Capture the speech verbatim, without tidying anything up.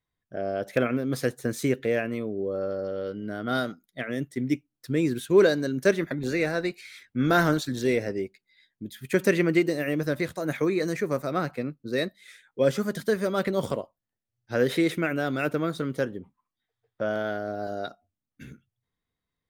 أتكلم عن مسألة التنسيق يعني، وإن ما يعني أنت يمديك تميز بسهولة أن المترجم حق الجزئية هذه ما هو نفس الجزئية هذيك. بتشوف ترجمة جيدة يعني مثلا في أخطاء نحوية أنا أشوفها في أماكن زين وأشوفها تختلف في أماكن أخرى، هذا الشيء إيش معناه؟ معناته ما نفس المترجم. ف